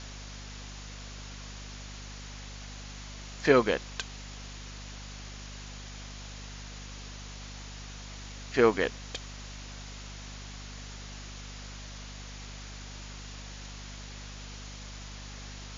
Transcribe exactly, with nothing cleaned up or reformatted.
feel good, feel good,